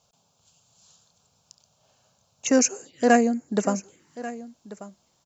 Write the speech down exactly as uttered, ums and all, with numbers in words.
чужой район два